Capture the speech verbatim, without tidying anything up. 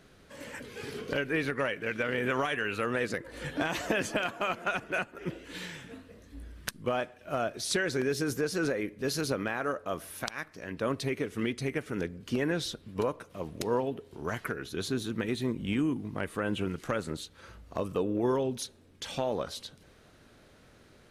These are great. They're, I mean, the writers are amazing. Uh, so, but uh, seriously, this is this is a this is a matter of fact, and don't take it from me. Take it from the Guinness Book of World Records. This is amazing. You, my friends, are in the presence of the world's tallest